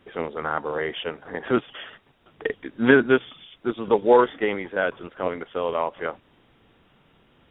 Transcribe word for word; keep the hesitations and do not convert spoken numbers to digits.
it was an aberration. It was, it, this this is the worst game he's had since coming to Philadelphia.